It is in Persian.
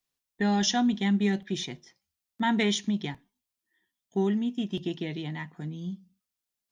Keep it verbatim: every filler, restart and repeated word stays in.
به آشا میگم بیاد پیشت. من بهش میگم. قول میدی دیگه گریه نکنی؟